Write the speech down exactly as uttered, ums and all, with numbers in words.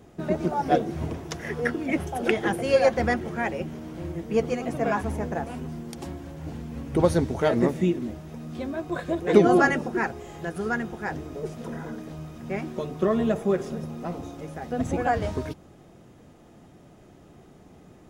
Así ella te va a empujar, ¿eh? El pie tiene que ser más hacia atrás. Tú vas a empujar, ¿no? Firme. ¿Quién va a empujar? Las dos van a empujar. Las dos van a empujar. ¿Okay? Controlen la fuerza. Vamos. Exacto. Empújale.